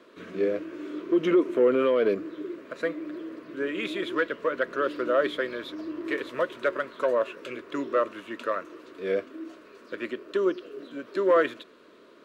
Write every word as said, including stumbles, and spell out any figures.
Yeah. What do you look for in an ironing? I think the easiest way to put it across with the eye sign is get as much different colours in the two birds as you can. Yeah. If you get two, the two eyes